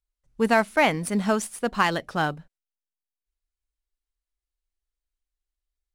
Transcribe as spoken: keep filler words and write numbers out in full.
with our friends and hosts the Pilot Club.